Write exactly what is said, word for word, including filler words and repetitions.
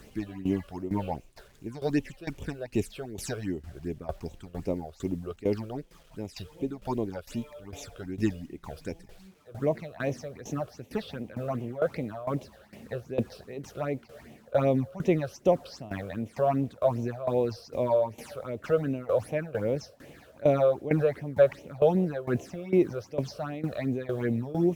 couper le million pour le moment. Les eurodéputés prennent la question au sérieux. Le débat porte notamment sur le blocage ou non d'un site pédopornographique lorsque le délit est constaté. Blocking, I think, is not sufficient and not working out. Is that it's like um, putting a stop sign in front of the house of uh, criminal offenders. Uh, when they come back home, they will see the stop sign and they will move